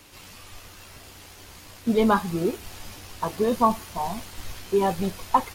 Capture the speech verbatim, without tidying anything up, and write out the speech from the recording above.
Il est marié, a deux enfants et habite actuellement